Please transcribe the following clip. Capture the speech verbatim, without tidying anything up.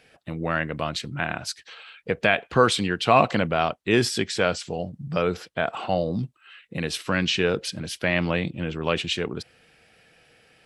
and wearing a bunch of masks. If that person you're talking about is successful, both at home, in his friendships, in his family, in his relationship with his